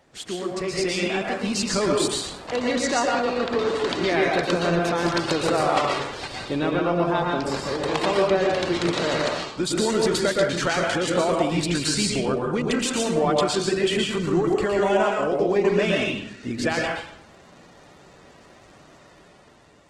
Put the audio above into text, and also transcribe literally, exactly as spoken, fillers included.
Storm takes aim at the East Coast. And you're stopping up the road? Yeah, just ahead of time because uh, you never know what happens. It's always better to be prepared. The storm is expected to track just off the eastern seaboard. Winter storm watches have been issued from North Carolina all the way to Maine. The exact